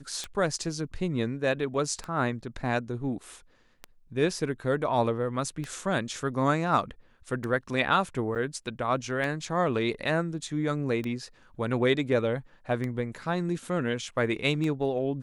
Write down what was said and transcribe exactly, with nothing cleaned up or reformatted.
expressed his opinion that it was time to pad the hoof. This, it occurred to Oliver, must be French for going out, for directly afterwards the Dodger and Charlie and the two young ladies went away together, having been kindly furnished by the amiable old